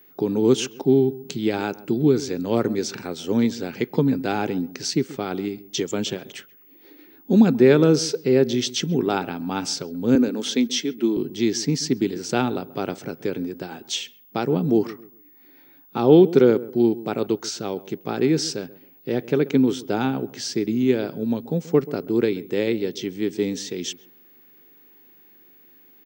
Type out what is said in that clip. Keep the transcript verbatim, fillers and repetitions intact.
conosco que há duas enormes razões a recomendarem que se fale de Evangelho. Uma delas é a de estimular a massa humana no sentido de sensibilizá-la para a fraternidade, para o amor. A outra, por paradoxal que pareça, é aquela que nos dá o que seria uma confortadora ideia de vivência espiritual.